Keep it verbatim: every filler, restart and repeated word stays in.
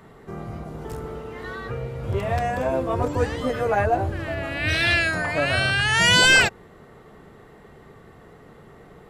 耶，妈妈过几天就来了。